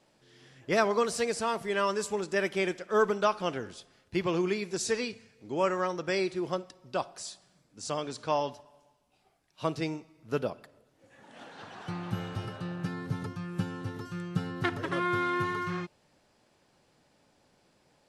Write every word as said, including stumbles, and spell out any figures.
Yeah, we're going to sing a song for you now, and this one is dedicated to urban duck hunters, people who leave the city and go out around the bay to hunt ducks. The song is called Hunting the Duck.